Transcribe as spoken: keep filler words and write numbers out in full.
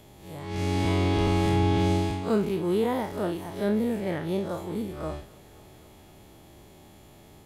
Contribuir a la actualización del ordenamiento jurídico.